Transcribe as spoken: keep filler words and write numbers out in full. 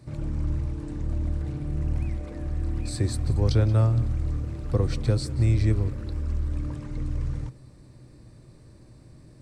Jsi stvořena pro šťastný život.